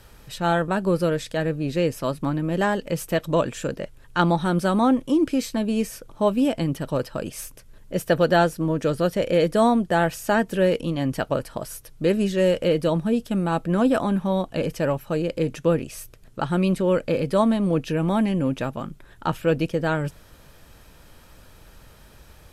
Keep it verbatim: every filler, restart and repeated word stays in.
بشر و گزارشگر ویژه سازمان ملل استقبال شده، اما همزمان این پیشنویس حاوی انتقادهایی است. استفاده از مجازات اعدام در صدر این انتقادهاست، به ویژه اعدام‌هایی که مبنای آنها اعتراف‌های اجباری است و همینطور اعدام مجرمان نوجوان، افرادی که در